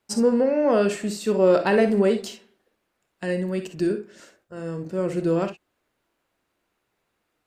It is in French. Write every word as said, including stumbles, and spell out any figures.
En ce moment, euh, je suis sur euh, Alan Wake, Alan Wake deux, euh, un peu un jeu d'horreur.